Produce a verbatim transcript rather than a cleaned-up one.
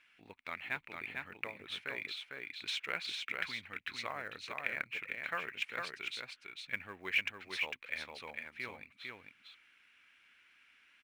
looked unhappily in her daughter's face, distress between her desire that Anne should encourage Festus and her wish to consult Anne's own feelings.